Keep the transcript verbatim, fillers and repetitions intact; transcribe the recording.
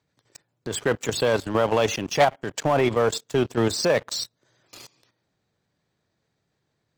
The Scripture says in Revelation chapter twenty, verse two through six,